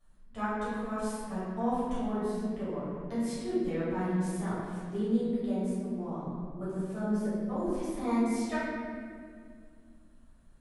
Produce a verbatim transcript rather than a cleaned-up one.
Doctor crossed um, off towards the door and stood there by himself, leaning against the wall, with the thumbs of both his hands stuck